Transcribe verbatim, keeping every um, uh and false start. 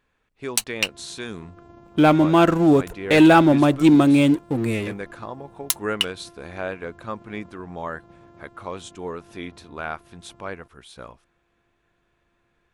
He'll dance soon. Lamo mar ruoth e lamo ma ji mang'eny ong'eyo. And the comical grimace that had accompanied the remark had caused Dorothy to laugh in spite of herself.